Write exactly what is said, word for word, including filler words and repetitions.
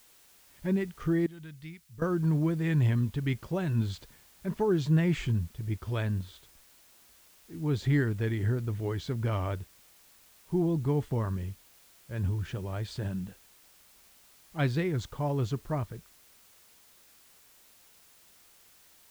And it created a deep burden within him to be cleansed, and for his nation to be cleansed. It was here that he heard the voice of God. Who will go for me, and who shall I send? Isaiah's call as a prophet